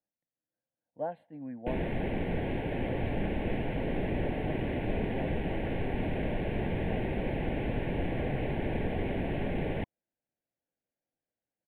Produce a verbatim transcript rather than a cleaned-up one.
Last thing we want to